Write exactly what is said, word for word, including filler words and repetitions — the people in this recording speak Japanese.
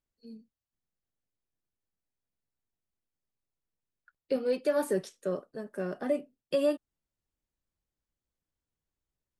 うん。いや、向いてますよ、きっと。なんか、あれ、永遠